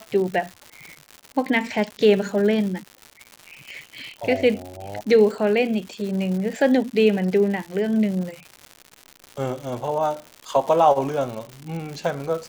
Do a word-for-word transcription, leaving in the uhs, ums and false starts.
ดูแบบพวกนักแคสเกมเขาเล่นน่ะ อ๋อก็คือดูเขาเล่นอีกทีหนึ่งก็สนุกดีเหมือนดูหนังเรื่องหนึ่งเลย เออเออเพราะว่าเขาก็เล่าเรื่องอืมใช่มันก็